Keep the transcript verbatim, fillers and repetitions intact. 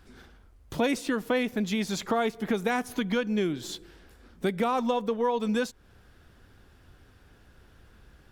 Place your faith in Jesus Christ, because that's the good news. That God loved the world in this